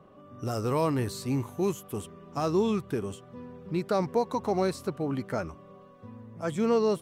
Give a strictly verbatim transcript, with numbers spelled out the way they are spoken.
ladrones, injustos, adúlteros, ni tampoco como este publicano. Ayuno dos